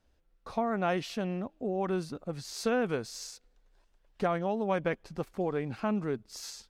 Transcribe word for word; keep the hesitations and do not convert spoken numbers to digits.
coronation orders of service going all the way back to the fourteen hundreds.